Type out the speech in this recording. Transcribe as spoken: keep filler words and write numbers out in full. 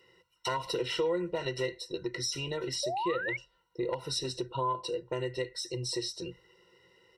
After assuring Benedict that the casino is secure, the officers depart at Benedict's insistence.